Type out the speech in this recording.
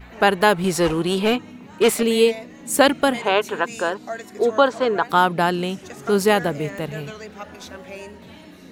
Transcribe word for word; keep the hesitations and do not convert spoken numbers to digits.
पर्दा भी ज़रूरी है, इसलिए सर पर हैट रखकर ऊपर से नकाब डाल लें तो ज़्यादा बेहतर है।